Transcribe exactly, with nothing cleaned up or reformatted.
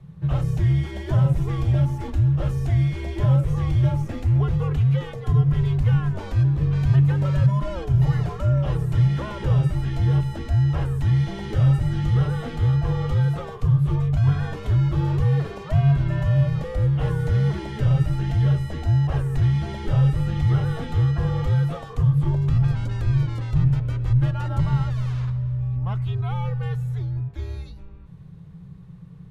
Así, así, así, así, así, así. Puertorriqueño, dominicano, echándole duro, fuego. Así, así, así, así, así, así.